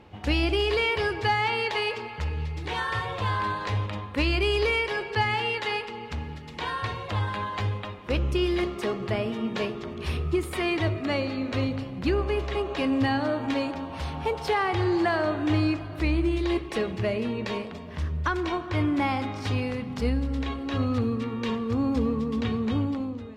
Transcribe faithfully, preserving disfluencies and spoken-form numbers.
Pretty little baby, la, la. Pretty little baby, la, la. Pretty little baby, you say that maybe you'll be thinking of me and try to love me. Pretty little baby, I'm hoping that you do.